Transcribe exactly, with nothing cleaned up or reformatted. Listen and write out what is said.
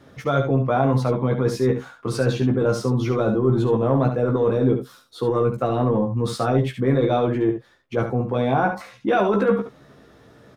A gente vai acompanhar, não sabe como é que vai ser o processo de liberação dos jogadores ou não, matéria do Aurélio Solano que está lá no, no site, bem legal de, de acompanhar. E a outra